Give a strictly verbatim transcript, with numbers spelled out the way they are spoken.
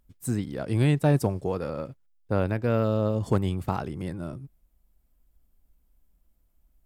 质疑啊，因为在中国的的那个婚姻法里面呢，